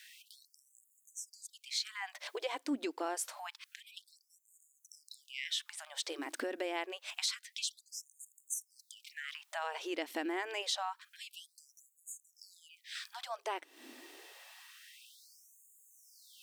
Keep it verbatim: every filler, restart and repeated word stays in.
Mit is jelent? Ugye hát tudjuk azt, hogy bizonyos témát körbejárni, és hát kis már itt a Hír ef emen, és a nagyon tág